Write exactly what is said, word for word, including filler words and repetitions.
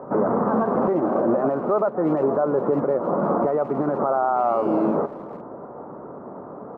Sí, en el P R O va a ser inevitable siempre que haya opiniones para